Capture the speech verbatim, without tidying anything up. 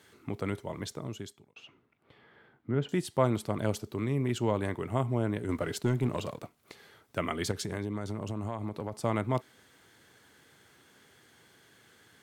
mutta nyt valmista on siis tulossa. Myös Witch-painosta on eostettu niin visuaalien kuin hahmojen ja ympäristöjenkin osalta. Tämän lisäksi ensimmäisen osan hahmot ovat saaneet mat-